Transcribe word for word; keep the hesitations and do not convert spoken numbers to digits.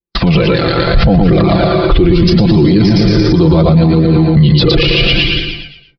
Stworzenia, fąfla, których istotą jest udowadniał nicość.